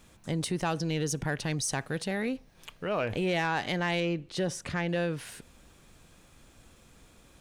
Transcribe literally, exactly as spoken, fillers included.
in two thousand eight as a part-time secretary. Really? Yeah. And I just kind of